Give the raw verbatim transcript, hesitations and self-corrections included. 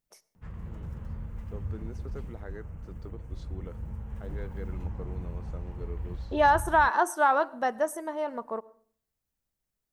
مم. طب بالنسبة طيب لحاجات تطبخ بسهولة، حاجة غير المكرونة مثلا، غير الرز؟ هي اسرع اسرع وجبة دسمة هي المكرونة.